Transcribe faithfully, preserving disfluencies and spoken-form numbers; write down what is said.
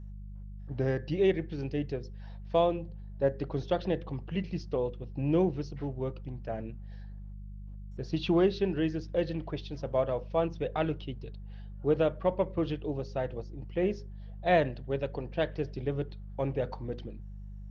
The D A representatives found that the construction had completely stalled with no visible work being done. The situation raises urgent questions about how funds were allocated, whether proper project oversight was in place, and whether contractors delivered on their commitment.